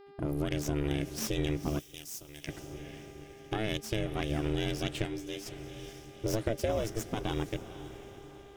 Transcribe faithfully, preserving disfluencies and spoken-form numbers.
вырезанные в синем полотне сумерек. А эти военные зачем здесь? Захотелось, господа, напить.